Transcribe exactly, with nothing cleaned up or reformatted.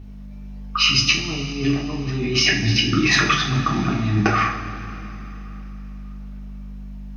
Система имеет много зависимостей и собственных компонентов.